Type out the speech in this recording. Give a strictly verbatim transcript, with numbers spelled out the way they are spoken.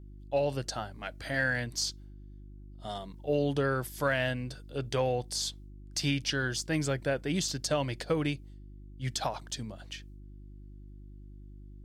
all the time. My parents, um, older friend, adults, teachers, things like that. They used to tell me, Cody, you talk too much.